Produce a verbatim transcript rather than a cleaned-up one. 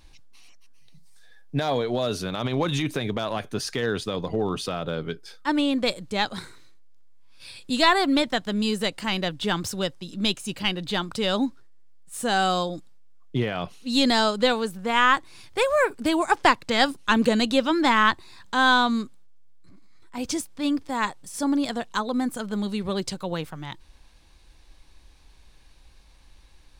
No, it wasn't. I mean, what did you think about like the scares though, the horror side of it? I mean, the de- you got to admit that the music kind of jumps with the makes you kind of jump too. So yeah, you know, there was that. They were they were effective. I'm gonna give them that. Um, I just think that so many other elements of the movie really took away from it.